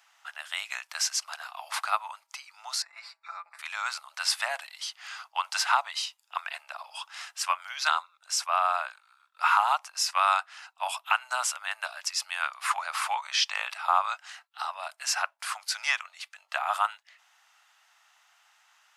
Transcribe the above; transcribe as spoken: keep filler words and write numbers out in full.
Eine Regel, das ist meine Aufgabe und die muss ich irgendwie lösen und das werde ich. Und das habe ich am Ende auch. Es war mühsam, es war hart, es war auch anders am Ende, als ich es mir vorher vorgestellt habe, aber es hat funktioniert und ich bin daran